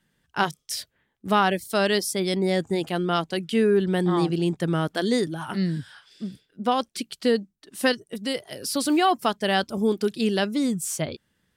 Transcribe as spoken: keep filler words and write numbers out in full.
Att varför säger ni att ni kan möta gul men ja. ni vill inte möta lila? Mm. Vad tyckte... För det, så som jag uppfattar det att hon tog illa vid sig.